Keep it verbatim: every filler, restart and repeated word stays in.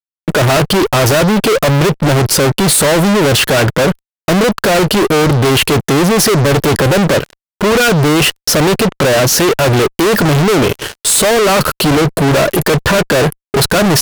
कहा कि आजादी के अमृत महोत्सव की सौवीं वर्षगांठ पर अमृतकाल की ओर देश के तेजी से बढ़ते कदम पर पूरा देश समेकित प्रयास से अगले एक महीने में सौ लाख किलो कूड़ा इकट्ठा कर उसका